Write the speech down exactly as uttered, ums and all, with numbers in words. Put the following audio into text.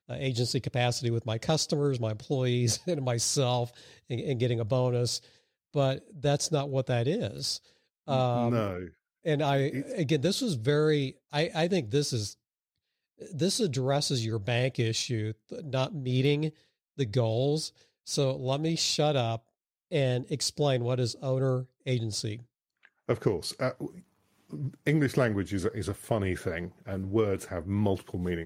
uh, agency capacity with my customers, my employees, and myself, and, and getting a bonus. But that's not what that is. Um, no. And I, again, this was very, I, I think this is, this addresses your bank issue, not meeting the goals. So let me shut up and explain what is owner agency. Of course. Uh, English language is a, is a funny thing, and words have multiple meanings.